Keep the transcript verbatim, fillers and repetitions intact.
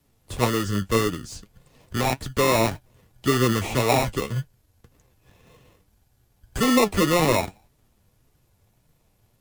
twenties and thirties. Not bad, given the shellacking. Prima Canera.